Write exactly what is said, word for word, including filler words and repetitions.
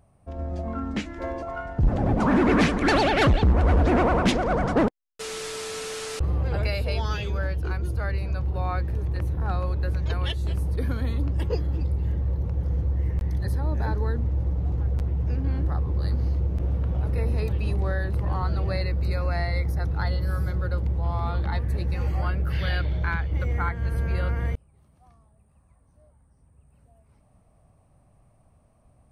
Okay, hey viewers, I'm starting the vlog because this hoe doesn't know what she's doing. Is hoe a bad word? Mm-hmm. Probably. Okay, hey B-words, we're on the way to B O A, except I didn't remember to vlog. I've taken one clip at the practice field.